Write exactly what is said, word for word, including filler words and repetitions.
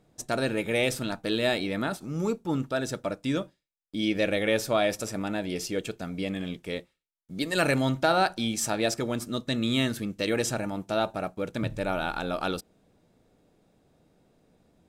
estar de regreso en la pelea y demás. Muy puntual ese partido. Y de regreso a esta semana dieciocho también, en el que viene la remontada y sabías que Wentz no tenía en su interior esa remontada para poderte meter a, a, a los...